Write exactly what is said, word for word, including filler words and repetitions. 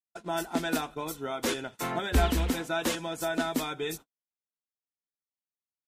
Man, I'm a lock out Robin. I'm a lock out Mister Demus and a Bobbin.